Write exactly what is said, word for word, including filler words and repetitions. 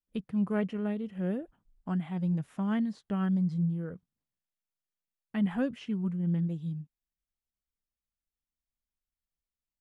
It congratulated her on having the finest diamonds in Europe and hoped she would remember him.